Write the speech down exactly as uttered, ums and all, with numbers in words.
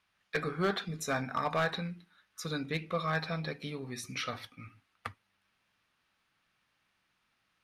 Er gehört mit seinen Arbeiten zu den Wegbereitern der Geowissenschaften.